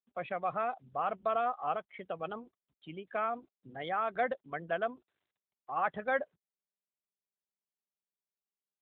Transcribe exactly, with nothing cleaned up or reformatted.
पशवः बार्बरा आरक्षितवनं, चिलिकां, नयागढ् मण्डलम्, आठगढ्